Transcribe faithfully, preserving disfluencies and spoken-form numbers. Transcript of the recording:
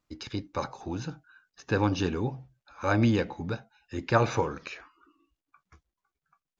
Écrite par Cruz, Steve Angello, Rami Yacoub et Carl Falk.